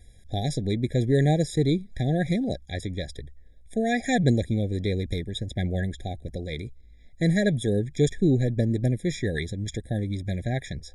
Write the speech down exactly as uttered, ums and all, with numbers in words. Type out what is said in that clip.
Possibly because we are not a city, town, or hamlet, I suggested, for I had been looking over the daily paper since my morning's talk with the lady, and had observed just who had been the beneficiaries of Mister Carnegie's benefactions.